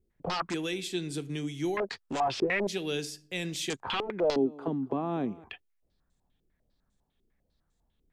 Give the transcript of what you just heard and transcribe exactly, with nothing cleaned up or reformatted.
populations of New York, Los Angeles, and Chicago combined.